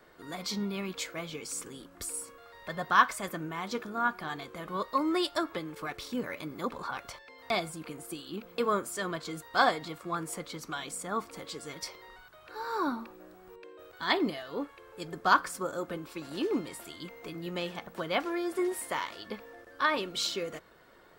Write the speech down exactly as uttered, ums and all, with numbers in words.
Legendary treasure sleeps, but the box has a magic lock on it that will only open for a pure and noble heart. As you can see, it won't so much as budge if one such as myself touches it. Oh. I know. If the box will open for you, Missy, then you may have whatever is inside. I am sure that